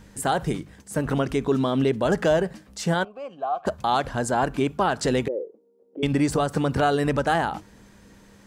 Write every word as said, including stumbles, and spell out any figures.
साथ ही संक्रमण के कुल मामले बढ़कर छियानवे लाख आठ हजार के पार चले गए। केंद्रीय स्वास्थ्य मंत्रालय ने बताया